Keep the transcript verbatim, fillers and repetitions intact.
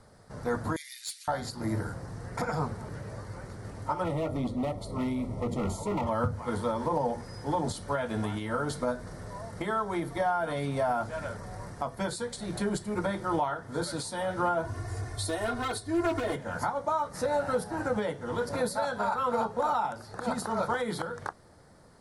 their previous prize leader. I'm going to have these next three, which are similar. There's a little a little spread in the years, but here we've got a uh, a sixty-two Studebaker Lark. This is Sandra Sandra Studebaker. How about Sandra Studebaker? Let's give Sandra a round of applause. She's from Fraser.